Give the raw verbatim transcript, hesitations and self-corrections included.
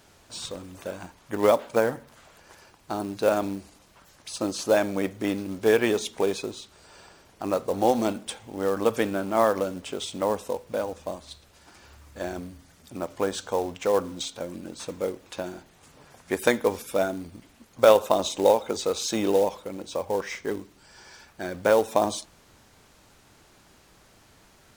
and uh, grew up there. And um, since then we've been in various places. And at the moment we're living in Ireland, just north of Belfast, um, in a place called Jordanstown. It's about, uh, if you think of um, Belfast Lough as a sea loch and it's a horseshoe, uh, Belfast